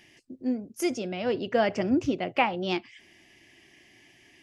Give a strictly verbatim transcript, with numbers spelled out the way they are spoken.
嗯，自己没有一个整体的概念。